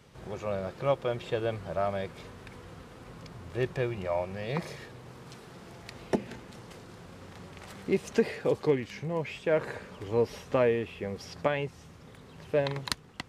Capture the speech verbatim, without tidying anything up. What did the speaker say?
ułożone na knopem, siedem ramek wypełnionych. I w tych okolicznościach rozstaje się z Państwem